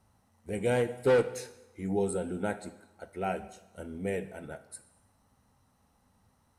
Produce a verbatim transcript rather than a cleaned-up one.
The guy thought he was a lunatic at large and made an